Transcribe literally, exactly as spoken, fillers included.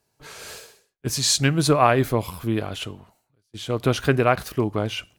es ist nicht mehr so einfach wie auch schon. Es ist, du hast keinen Direktflug, weißt du.